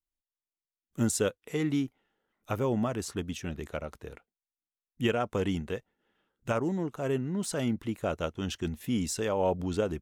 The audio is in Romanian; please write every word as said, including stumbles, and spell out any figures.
Însă Eli avea o mare slăbiciune de caracter. Era părinte, dar unul care nu s-a implicat atunci când fiii săi au abuzat de